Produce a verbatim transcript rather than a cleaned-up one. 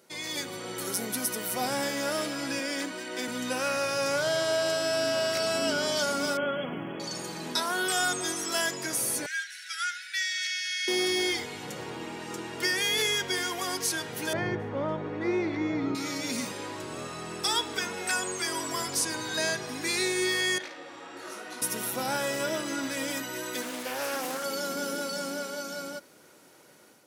Cause I'm just a violin in love. Our love is like a symphony. Baby, won't you play for me? Open up and won't you let me in? Just a violin in love.